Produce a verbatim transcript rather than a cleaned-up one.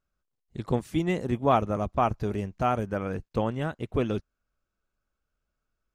Il confine riguarda la parte orientale della Lettonia e quella